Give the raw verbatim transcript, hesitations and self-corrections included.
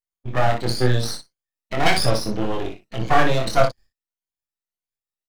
practices and accessibility and finding accessibility